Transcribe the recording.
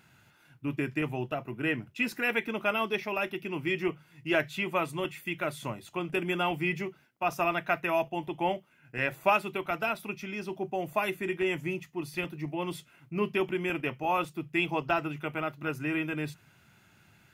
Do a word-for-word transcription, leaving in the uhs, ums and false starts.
do T T voltar pro Grêmio? Te inscreve aqui no canal, deixa o like aqui no vídeo e ativa as notificações. Quando terminar o vídeo, passa lá na K T O ponto com, é, faz o teu cadastro, utiliza o cupom Pfeiffer e ganha vinte por cento de bônus no teu primeiro depósito. Tem rodada de Campeonato Brasileiro ainda nesse...